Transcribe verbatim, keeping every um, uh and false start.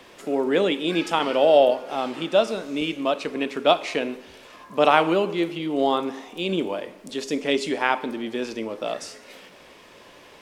for really any time at all. Um, he doesn't need much of an introduction, but I will give you one anyway, just in case you happen to be visiting with us.